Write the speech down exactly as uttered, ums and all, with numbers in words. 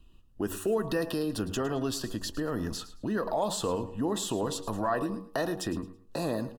With four decades of journalistic experience, we are also your source of writing, editing, and